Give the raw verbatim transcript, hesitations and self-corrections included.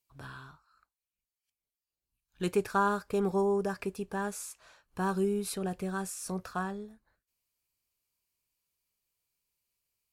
Le tétrarque émeraude Archétypas parut sur la terrasse centrale.